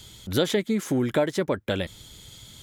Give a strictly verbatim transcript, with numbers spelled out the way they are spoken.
जशें की फूल काडचें पडटलें.